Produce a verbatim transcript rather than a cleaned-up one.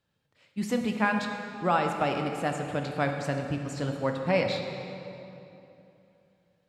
You simply can't rise by in excess of twenty-five percent and people still afford to pay it.